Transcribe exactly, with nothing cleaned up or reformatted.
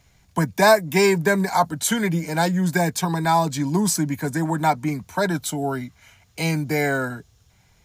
But that gave them the opportunity, and I use that terminology loosely because they were not being predatory in their